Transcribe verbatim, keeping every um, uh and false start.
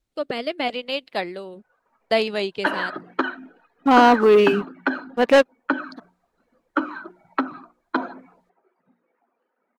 तो पहले मैरिनेट कर लो दही वही के साथ। हाँ वही, मतलब